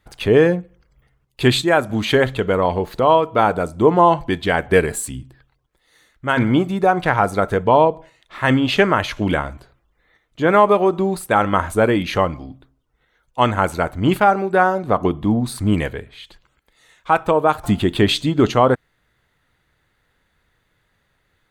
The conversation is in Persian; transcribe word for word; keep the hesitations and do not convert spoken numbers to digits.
که کشتی از بوشهر که به راه افتاد بعد از دو ماه به جده رسید. من می دیدم که حضرت باب همیشه مشغولند. جناب قدوس در محضر ایشان بود. آن حضرت می فرمودند و قدوس می نوشت. حتی وقتی که کشتی دچار